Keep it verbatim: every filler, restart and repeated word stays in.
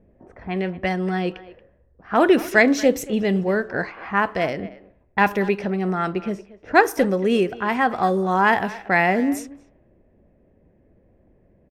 It's kind of been like, how do friendships even work or happen after becoming a mom? Because trust and believe, I have a lot of friends